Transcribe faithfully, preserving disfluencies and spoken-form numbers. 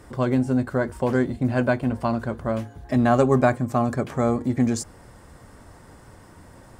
plugins in the correct folder, you can head back into Final Cut Pro. And now that we're back in Final Cut Pro, you can just